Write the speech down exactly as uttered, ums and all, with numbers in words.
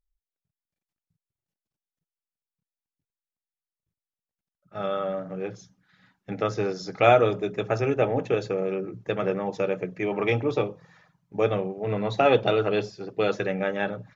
Ah, ¿ves? Entonces, claro, te, te facilita mucho eso, el tema de no usar efectivo, porque incluso, bueno, uno no sabe, tal vez a veces se puede hacer engañar.